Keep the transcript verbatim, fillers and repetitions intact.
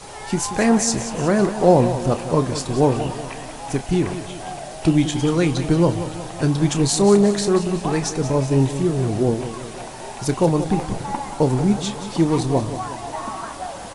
His fancy ran all that august world, the peerage, to which the lady belonged, and which was so inexorably placed above the inferior world, the common people, of which he was one.